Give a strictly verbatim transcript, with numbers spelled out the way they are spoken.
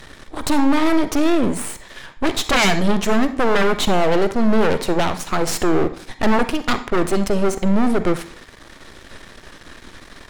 What a man it is! Which done, he dragged the lower chair a little nearer to Ralph's high stool, and looking upwards into his immovable